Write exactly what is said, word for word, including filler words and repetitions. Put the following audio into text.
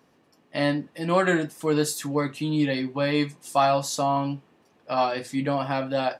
And in order for this to work, you need a WAV file song. Uh, if you don't have that,